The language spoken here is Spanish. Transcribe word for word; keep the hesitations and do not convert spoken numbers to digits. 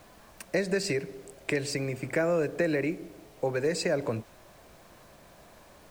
Es decir, que el significado de Teleri obedece al contexto.